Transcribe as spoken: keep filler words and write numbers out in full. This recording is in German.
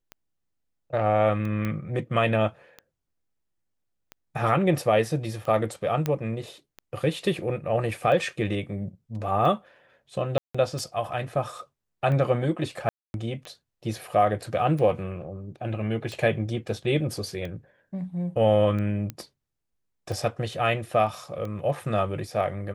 ähm, mit meiner Herangehensweise, diese Frage zu beantworten, nicht richtig und auch nicht falsch gelegen war, sondern dass es auch einfach andere Möglichkeiten gibt, diese Frage zu beantworten und andere Möglichkeiten gibt, das Leben zu sehen. Mhm. Und das hat mich einfach ähm, offener, würde ich sagen,